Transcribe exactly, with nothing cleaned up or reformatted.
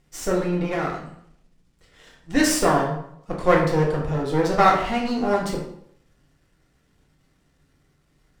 Celine Dion. This song, according to the composer, is about hanging on to